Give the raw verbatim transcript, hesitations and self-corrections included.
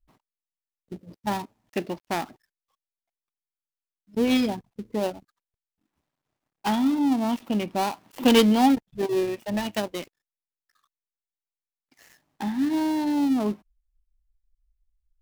C'est pour ça, c'est pour ça. Oui, un truc, heu ah non, je connais pas. Je connais de nom, mais je jamais regardé. Ah! O